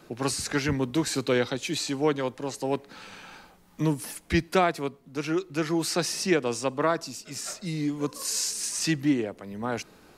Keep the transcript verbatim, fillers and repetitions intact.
Вот просто скажи ему: Дух Святой, я хочу сегодня вот просто вот, ну, впитать, вот даже, даже у соседа забрать и, и, и вот себе, понимаешь?